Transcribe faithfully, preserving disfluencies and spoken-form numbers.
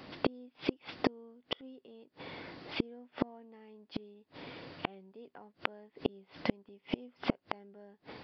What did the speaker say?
T six two three eight zero four nine G and date of birth is twenty-fifth September